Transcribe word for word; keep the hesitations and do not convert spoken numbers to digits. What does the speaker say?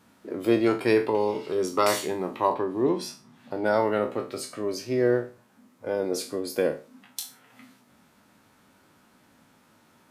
video cable is back in the proper grooves, and now we're going to put the screws here and the screws there.